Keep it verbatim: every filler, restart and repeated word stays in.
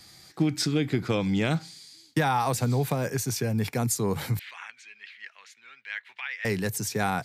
Gut zurückgekommen, ja? Ja, aus Hannover ist es ja nicht ganz so wahnsinnig wie aus Nürnberg. Wobei, ey, letztes Jahr